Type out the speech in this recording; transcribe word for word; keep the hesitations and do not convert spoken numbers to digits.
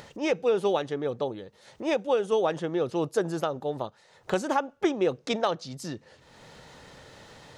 你也不能说完全没有动员，你也不能说完全没有做政治上的攻防，可是他并没有跟到极致。